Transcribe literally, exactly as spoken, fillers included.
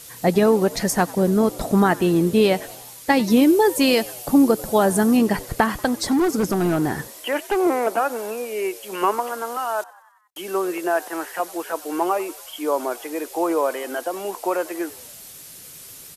Aja uga chasa ko no thuma de indi ta yemma je khong go thwa zang ing ga ta tang chamos go zong yo na jertang da ni mamang na nga jilo rina tang sapu sapu mangai kiyo mar chegere koyo are na ta mu kora te